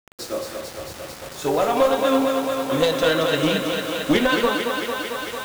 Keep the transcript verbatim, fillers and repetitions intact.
So what I'm gonna do, we ain't turning up the heat. We're not gonna